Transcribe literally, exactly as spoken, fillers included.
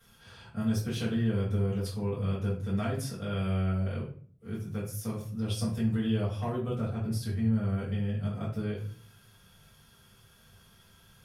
and especially uh, the let's call uh, the the knight. Uh, that's uh, there's something really uh, horrible that happens to him uh, in, at the